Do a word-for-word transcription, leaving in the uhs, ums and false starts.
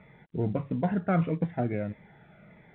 وبس البحر بتاعها مش ألطف حاجة يعني.